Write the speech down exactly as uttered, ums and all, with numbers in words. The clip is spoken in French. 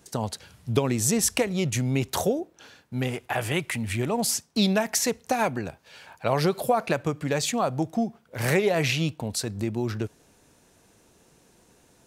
dans les escaliers du métro, mais avec une violence inacceptable. Alors je crois que la population a beaucoup réagi contre cette débauche de